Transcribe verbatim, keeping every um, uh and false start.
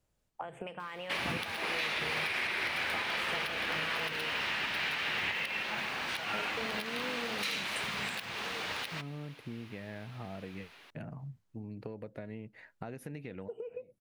और उसमें कहानी और हाँ ठीक है, हार गया तुम तो, पता नहीं आगे से नहीं खेलूंगा।